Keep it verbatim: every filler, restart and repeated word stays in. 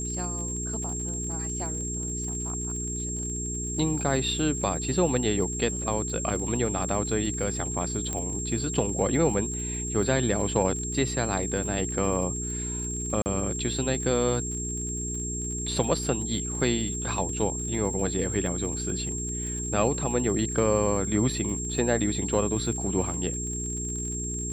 比较刻板的马来西亚人的想法吧，觉得应该是吧。其实我们也有 get 到这，哎，我们有拿到这一个想法是从其实中国，因为我们有在聊说接下来的那一个，呃，就是那个什么生意会好做，因为我跟我姐姐会聊这种事情。然后他们有一个流行，现在流行做的都是孤独行业。